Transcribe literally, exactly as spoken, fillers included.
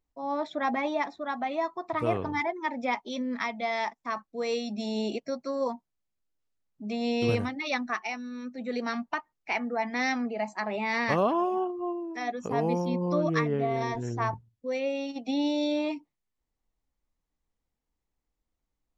Oh, Surabaya. Surabaya aku terakhir Betul. kemarin ngerjain ada subway di itu tuh. Di Gimana? mana yang K M tujuh lima empat, K M dua puluh enam di rest area. Oh, Terus habis itu oh, ya, ya, ada ya, ya, ya. subway di